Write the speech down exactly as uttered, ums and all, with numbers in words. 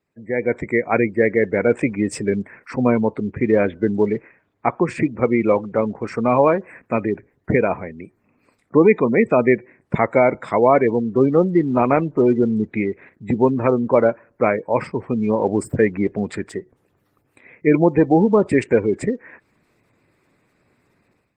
জায়গা থেকে আরেক জায়গায় বেড়াতে গিয়েছিলেন সময় মতন ফিরে আসবেন বলে। আকস্মিকভাবেই লকডাউন ঘোষণা হওয়ায় তাদের ফেরা হয়নি। ক্রমে ক্রমে তাদের থাকার, খাওয়ার এবং দৈনন্দিন নানান প্রয়োজন মিটিয়ে জীবন ধারণ করা প্রায় অসহনীয় অবস্থায় গিয়ে পৌঁছেছে। এর মধ্যে বহুবার চেষ্টা হয়েছে